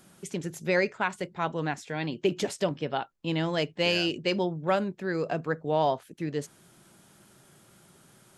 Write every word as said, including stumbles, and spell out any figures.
these teams, it's very classic Pablo Mastroeni. They just don't give up, you know, like they, yeah. they will run through a brick wall through this